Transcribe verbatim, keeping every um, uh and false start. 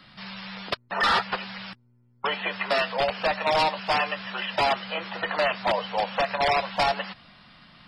Receive command. All second alarm assignments respond into the command post. All second alarm assignments.